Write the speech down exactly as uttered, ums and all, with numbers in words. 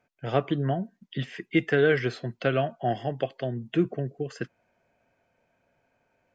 Rapidement, il fait étalage de son talent en remportant deux concours cette année.